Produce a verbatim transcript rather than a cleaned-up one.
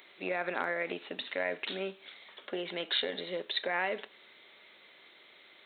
If you haven't already subscribed to me, please make sure to subscribe.